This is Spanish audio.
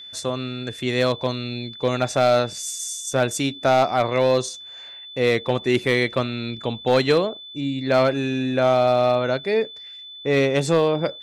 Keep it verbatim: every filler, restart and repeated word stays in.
Son fideos con, con una salsita, arroz, eh, como te dije, con, con pollo. Y la, la verdad que eh, eso